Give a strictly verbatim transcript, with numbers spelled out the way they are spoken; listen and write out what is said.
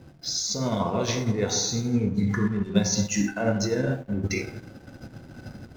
Saint Rajendra Singh est diplômé de l'Institut indien de Delhi.